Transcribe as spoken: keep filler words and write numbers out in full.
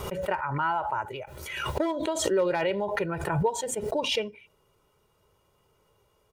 nuestra amada patria. Juntos lograremos que nuestras voces se escuchen